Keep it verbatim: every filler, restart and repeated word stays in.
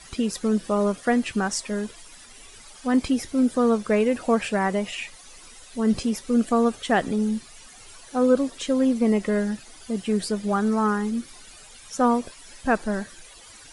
teaspoonful of French mustard, one teaspoonful of grated horseradish, one teaspoonful of chutney, a little chili vinegar, the juice of one lime, salt, pepper.